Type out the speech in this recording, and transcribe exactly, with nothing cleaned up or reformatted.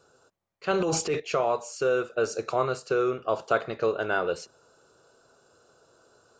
Candlestick charts serve as a cornerstone of technical analysis.